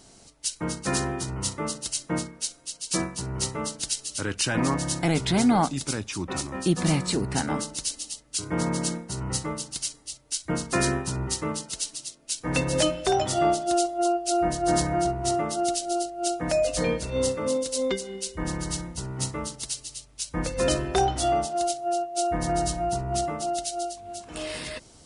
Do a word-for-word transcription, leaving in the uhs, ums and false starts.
Rečeno, rečeno i prećutano. I prećutano.